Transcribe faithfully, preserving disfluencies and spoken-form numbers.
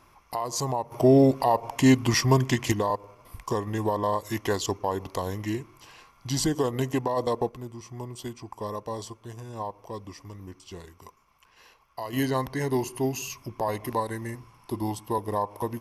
आज हम आपको आपके दुश्मन के खिलाफ करने वाला एक ऐसा उपाय बताएंगे जिसे करने के बाद आप अपने दुश्मन से छुटकारा पा सकते हैं, आपका दुश्मन मिट जाएगा। आइए जानते हैं दोस्तों उस उपाय के बारे में। तो दोस्तों, अगर आपका भी